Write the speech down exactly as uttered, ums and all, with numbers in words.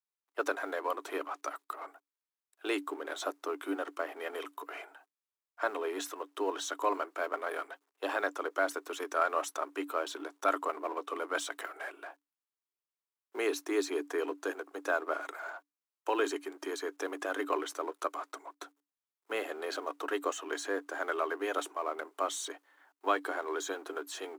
joten hän ei voinut hievahtaakaan. Liikkuminen sattui kyynärpäihin ja nilkkoihin. Hän oli istunut tuolissa kolmen päivän ajan, ja hänet oli päästetty siitä ainoastaan pikaisille, tarkoin valvotuille vessakäynneille. Mies tiesi, ettei ollut tehnyt mitään väärää. Poliisikin tiesi, ettei mitään rikollista ollut tapahtunut. Miehen niin sanottu rikos oli se, että hänellä oli vierasmaalainen passi, vaikka hän oli syntynyt Xing